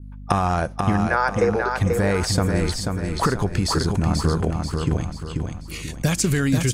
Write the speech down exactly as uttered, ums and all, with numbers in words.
Uh, you're not uh, able to convey some of these, some of these critical pieces critical of nonverbal cueing. That's a very That's